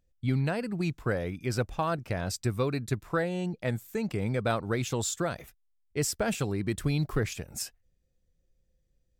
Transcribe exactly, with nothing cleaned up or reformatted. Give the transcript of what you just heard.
United We Pray is a podcast devoted to praying and thinking about racial strife, especially between Christians.